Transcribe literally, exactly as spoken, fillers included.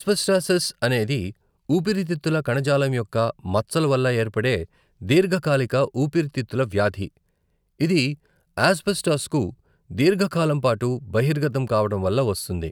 Asbestosis అనేది ఊపిరితిత్తుల కణజాలం యొక్క మచ్చల వల్ల ఏర్పడే దీర్ఘకాలిక ఊపిరితిత్తుల వ్యాధి, ఇది ఆస్బెస్టాస్కు దీర్ఘకాలం పాటు బహిర్గతం కావడం వల్ల వస్తుంది.